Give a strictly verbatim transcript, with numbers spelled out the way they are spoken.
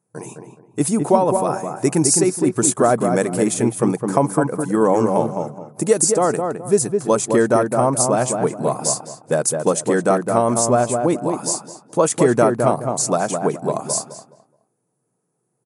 If you qualify, they can safely prescribe you medication from the comfort of your own home. To get started, visit plushcare.com slash weight loss. That's plushcare.com slash weight loss. plushcare.com slash weight loss.